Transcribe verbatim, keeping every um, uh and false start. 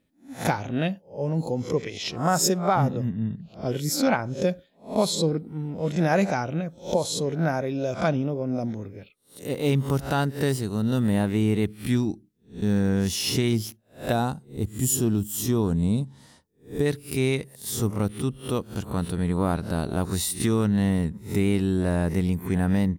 carne o non compro pesce, ma se vado mm-hmm. al ristorante posso ordinare carne, posso ordinare il panino con l'hamburger. È importante secondo me avere più eh, scelta e più soluzioni, perché soprattutto per quanto mi riguarda la questione del, dell'inquinamento